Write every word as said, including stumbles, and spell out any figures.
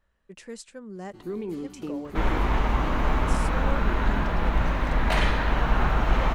Sir Tristram let grooming routine.